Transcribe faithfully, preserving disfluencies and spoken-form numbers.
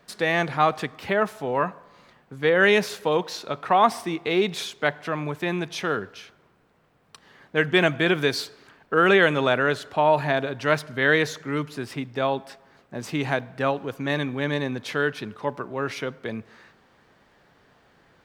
understand how to care for various folks across the age spectrum within the church. There had been a bit of this earlier in the letter as Paul had addressed various groups as he dealt, as he had dealt with men and women in the church in corporate worship and